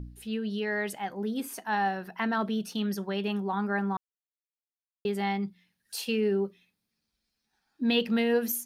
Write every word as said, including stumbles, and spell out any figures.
few years at least of M L B teams waiting longer and longer season to make moves